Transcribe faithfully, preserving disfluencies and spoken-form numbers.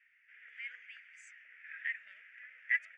Little leaves. At home, that's